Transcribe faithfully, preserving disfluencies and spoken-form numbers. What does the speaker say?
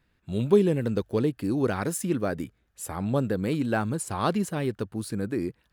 மும்பைல நடந்த கொலைக்கு ஒரு அரசியல்வாதி சம்பந்தமே இல்லாம சாதி சாயத்த பூசினது